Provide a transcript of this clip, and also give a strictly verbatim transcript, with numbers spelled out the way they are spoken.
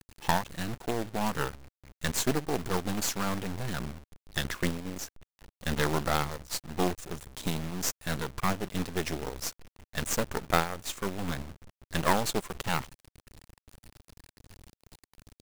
hot and cold water, and suitable buildings surrounding them, and trees, and there were baths, both of the kings and of private individuals, and separate baths for women, and also for cattle.